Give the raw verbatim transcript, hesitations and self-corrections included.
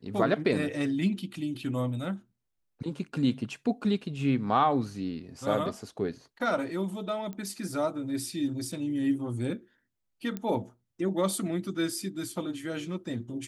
E Pô, vale a pena. É, é Link Clink o nome, né? Link clique, tipo clique de mouse, sabe? Aham. Essas coisas. Cara, eu vou dar uma pesquisada nesse, nesse anime aí, vou ver. Porque, pô, eu gosto muito desse, desse rolê de viagem no tempo. Então,